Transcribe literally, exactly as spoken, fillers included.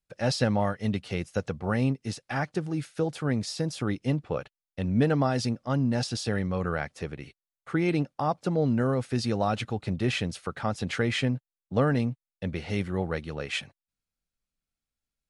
The S M R indicates that the brain is actively filtering sensory input and minimizing unnecessary motor activity, creating optimal neurophysiological conditions for concentration, learning, and behavioral regulation.